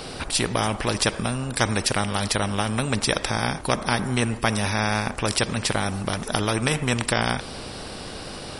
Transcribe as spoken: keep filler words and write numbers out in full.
ជាបាល់ផ្លូវចិត្តហ្នឹងកាន់តែច្រើនឡើងច្រើនឡើងហ្នឹងបញ្ជាក់ថាគាត់អាចមានបញ្ហាផ្លូវចិត្តនឹងច្រើនបាទឥឡូវនេះមានការ